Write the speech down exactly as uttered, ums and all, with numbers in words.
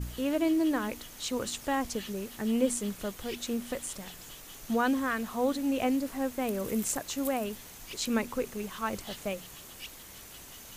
Even in the night, she watched furtively and listened for approaching footsteps, one hand holding the end of her veil in such a way that she might quickly hide her face.